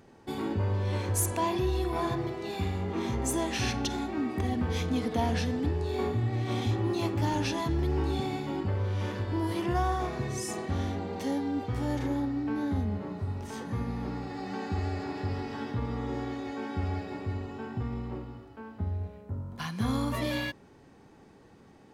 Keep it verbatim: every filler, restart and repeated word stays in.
Spaliła mnie ze szczętem, niech darzy mnie, nie karze mnie mój los temperamentem. Panowie